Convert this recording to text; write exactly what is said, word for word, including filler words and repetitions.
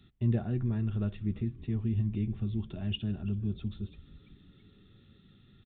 In der allgemeinen Relativitätstheorie hingegen versuchte Einstein alle Bezugssysteme